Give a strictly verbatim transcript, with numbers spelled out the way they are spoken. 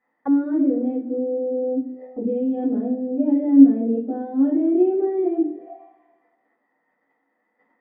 ఆరునకు జయ మంగళమని పాడరి మన